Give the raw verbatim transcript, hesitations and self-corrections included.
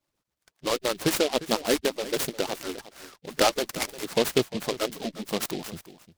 Leutnant Fischer hat nach eigenem Ermessen gehandelt und damit gegen die Vorschriften von ganz oben verstoßen.